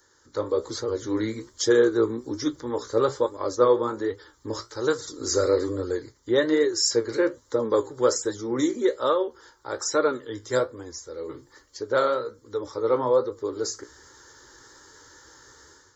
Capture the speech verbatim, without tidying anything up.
تنباکو څخه جوړیږي چې د وجود په مختلفو اعضاء باندې مختلف ضررونه لري. یعنی سیګریټ تنباکو په واسطه جوړیږي او اکثرا احتیاط منځته راوړي چې دا د مخدره موادو په لست کې